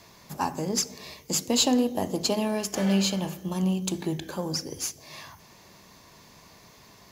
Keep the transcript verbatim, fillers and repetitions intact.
others, especially by the generous donation of money to good causes.